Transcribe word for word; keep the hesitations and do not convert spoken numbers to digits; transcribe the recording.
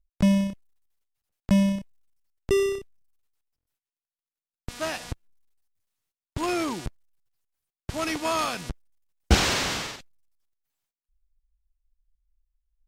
Set. Blue. twenty-one.